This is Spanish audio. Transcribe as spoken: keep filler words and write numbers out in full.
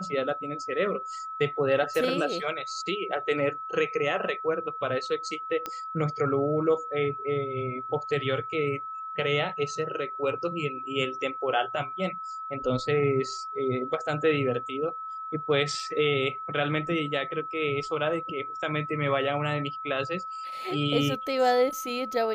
capacidad la tiene el cerebro, de poder hacer sí. relaciones, sí, a tener, recrear recuerdos. Para eso existe nuestro lóbulo eh, eh, posterior que crea esos recuerdos y el, y el temporal también. Entonces, es eh, bastante divertido. Y pues eh, realmente ya creo que es hora de que justamente me vaya a una de mis clases. Y eso te iba a decir, ya voy